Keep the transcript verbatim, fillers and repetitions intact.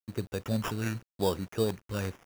he could potentially, well, he could play